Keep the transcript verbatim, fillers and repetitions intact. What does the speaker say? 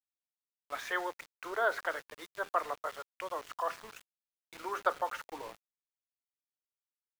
La seua pintura es caracteritza per la pesantor dels cossos i l'ús de pocs colors.